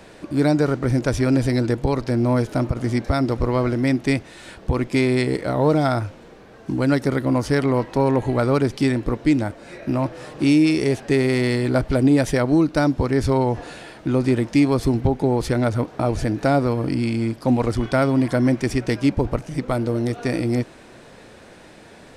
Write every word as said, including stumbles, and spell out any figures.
Grandes representaciones en el deporte no están participando probablemente porque ahora, bueno, hay que reconocerlo, todos los jugadores quieren propina, ¿no? Y este, las planillas se abultan, por eso los directivos un poco se han ausentado y como resultado únicamente siete equipos participando en este, en este